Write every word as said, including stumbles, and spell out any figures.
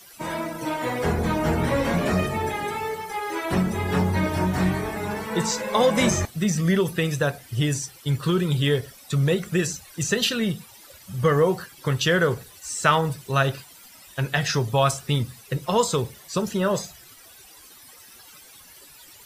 It's all these these little things that he's including here to make this essentially Baroque concerto sound like an actual boss theme. And also something else,